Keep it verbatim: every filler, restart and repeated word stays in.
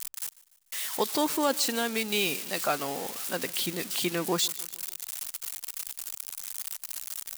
お豆腐はちなみになんかあのなんだ絹絹ごし